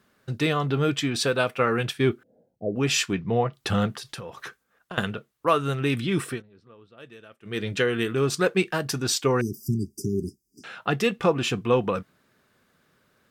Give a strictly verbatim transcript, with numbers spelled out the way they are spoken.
And Dion DiMuccio said after our interview, I wish we'd more time to talk. And rather than leave you feeling as low as I did after meeting Jerry Lee Lewis, let me add to the story of Finnick Cody. I did publish a blog by